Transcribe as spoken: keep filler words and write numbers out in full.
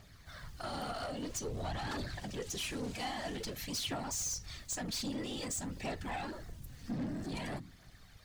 uh, a little water, a little sugar, a little fish sauce, some chili and some pepper. Mm, yeah.